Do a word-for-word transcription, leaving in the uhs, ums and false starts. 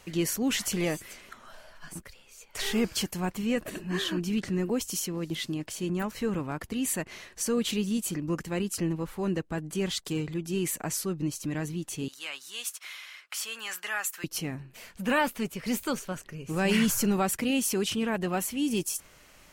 Дорогие слушатели, шепчет в ответ наши удивительные гости сегодняшние. Ксения Алферова, актриса, соучредитель благотворительного фонда поддержки людей с особенностями развития «Я есть». Ксения, здравствуйте. Здравствуйте, Христос воскресе. Воистину воскресе, очень рада вас видеть.